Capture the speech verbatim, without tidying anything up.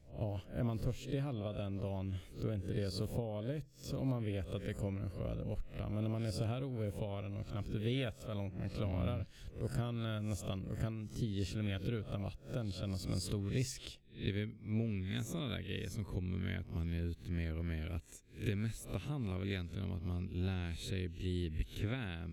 Ja, är man törstig halva den dagen, då är inte det så farligt om man vet att det kommer en sjö där borta. Men när man är så här oerfaren och knappt vet vad långt man klarar, då kan nästan då kan tio kilometer utan vatten kännas som en stor risk. Det är väl många sådana där grejer som kommer med att man är ute mer och mer. Att det mesta handlar väl egentligen om att man lär sig bli bekväm.